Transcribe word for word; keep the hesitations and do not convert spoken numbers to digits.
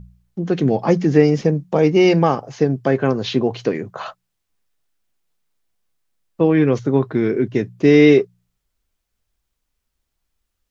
その時も相手全員先輩で、まあ先輩からのしごきというか、そういうのをすごく受けて、